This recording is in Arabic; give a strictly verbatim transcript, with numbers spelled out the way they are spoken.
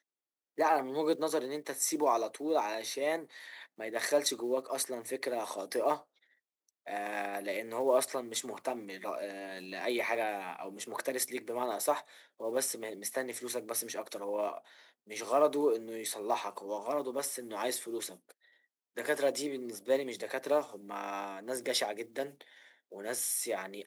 لأ، أنا من وجهة نظري إن أنت تسيبه على طول علشان ما يدخّلش جواك أصلًا فكرة خاطئة، آآ، لإن هو أصلًا مش مهتم ل آآ، لأي حاجة أو مش مُكترث ليك بمعنى أصح، هو بس م مستني فلوسك بس مش أكتر، هو مش غرضه إنه يصلّحك، هو غرضه بس إنه عايز فلوسك. الدكاترة دي بالنسبة لي مش دكاترة، هم ناس جشعة جدًا، وناس يعني